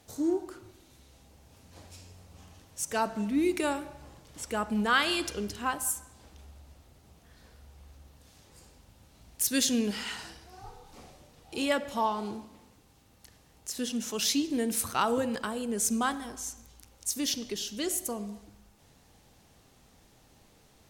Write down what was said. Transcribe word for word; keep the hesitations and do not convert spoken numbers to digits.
trug. Es gab Lüge, es gab Neid und Hass. Zwischen Ehepaaren, zwischen verschiedenen Frauen eines Mannes, zwischen Geschwistern.